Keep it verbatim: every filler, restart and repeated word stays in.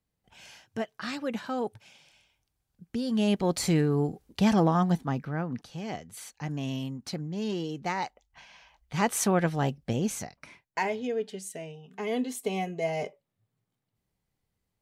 But I would hope being able to get along with my grown kids. I mean, to me, that that's sort of like basic. I hear what you're saying. I understand that